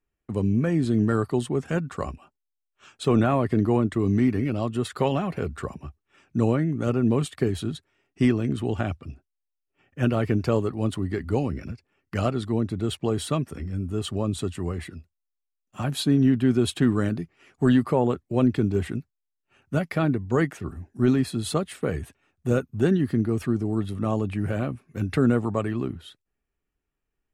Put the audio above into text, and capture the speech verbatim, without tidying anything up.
of amazing miracles with head trauma. So now I can go into a meeting and I'll just call out head trauma, knowing that in most cases, healings will happen. And I can tell that once we get going in it, God is going to display something in this one situation. I've seen you do this too, Randy, where you call it one condition. That kind of breakthrough releases such faith that then you can go through the words of knowledge you have and turn everybody loose.